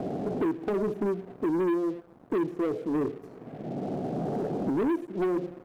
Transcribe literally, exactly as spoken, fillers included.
a positive real interest rate. This would